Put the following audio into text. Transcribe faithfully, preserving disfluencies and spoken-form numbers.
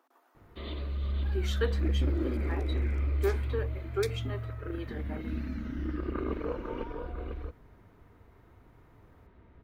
Die Schrittgeschwindigkeit dürfte im Durchschnitt niedriger liegen.